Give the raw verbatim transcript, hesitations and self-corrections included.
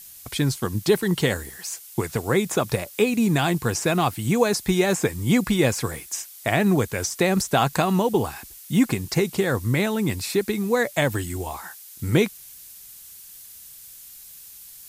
Options from different carriers with rates up to eighty-nine percent off U S P S and U P S rates. And with the Stamps dot com mobile app, you can take care of mailing and shipping wherever you are. Make